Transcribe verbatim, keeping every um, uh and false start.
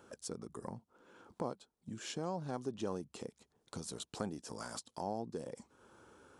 said the girl. "But you shall have the jelly cake, because there's plenty to last all day."